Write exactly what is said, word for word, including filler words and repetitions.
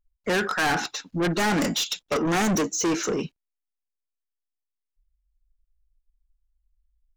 aircraft were damaged but landed safely.